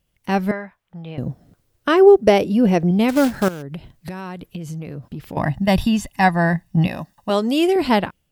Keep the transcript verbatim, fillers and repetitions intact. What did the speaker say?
ever knew. I will bet you have never heard God is new before, that he's ever new. Well, neither had I.